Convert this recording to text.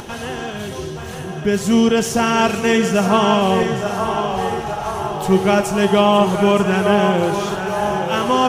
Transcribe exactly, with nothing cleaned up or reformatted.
به زور سر نیزه ها تو قتلگاه بردنش، اما